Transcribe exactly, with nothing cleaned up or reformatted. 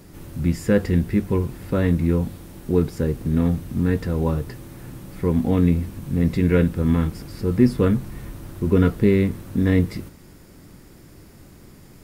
be certain people find your website no matter what, from only nineteen rand per month. So this one we're gonna pay ninety